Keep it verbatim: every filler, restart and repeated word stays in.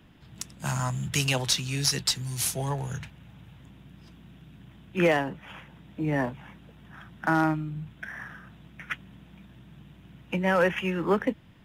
um, being able to use it to move forward. Yes, yes. Um, you know, if you look at